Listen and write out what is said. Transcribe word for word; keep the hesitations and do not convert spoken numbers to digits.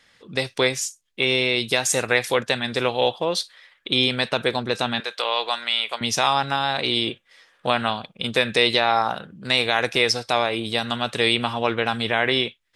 Después eh, ya cerré fuertemente los ojos y me tapé completamente todo con mi, con mi sábana y bueno, intenté ya negar que eso estaba ahí, ya no me atreví más a volver a mirar